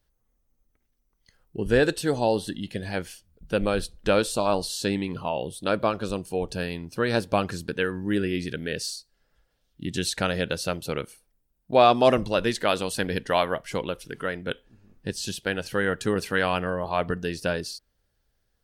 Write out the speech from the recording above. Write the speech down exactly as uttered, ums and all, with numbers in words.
Well, they're the two holes that you can have the most docile seeming holes. No bunkers on fourteen. Three has bunkers, but they're really easy to miss. You just kind of hit a, some sort of... Well, modern play, these guys all seem to hit driver up short left of the green, but mm-hmm. it's just been a three or a two or three iron or a hybrid these days.